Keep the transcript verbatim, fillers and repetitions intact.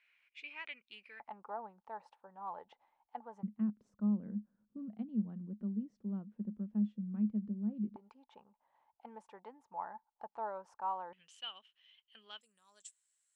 She had an eager and growing thirst for knowledge, and was an apt scholar, whom anyone with the least love for the profession might have delighted in teaching, and Mister Dinsmore, a thorough scholar himself, and loving knowledge